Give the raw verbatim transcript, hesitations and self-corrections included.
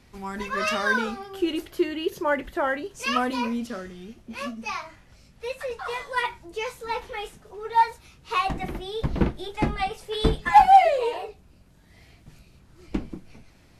Smarty retardy. Cutie patootie, smarty patardy. Smarty retardy. This is just like just like my school does. Head to feet. Ethan likes feet. I like head.